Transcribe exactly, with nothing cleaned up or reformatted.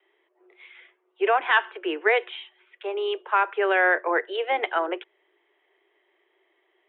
You don't have to be rich, skinny, popular, or even own a